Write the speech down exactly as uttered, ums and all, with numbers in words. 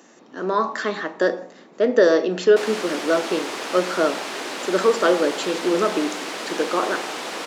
uh, more kind-hearted, then the imperial prince would have loved him loved her so the whole story would have changed. It will not be to the god lah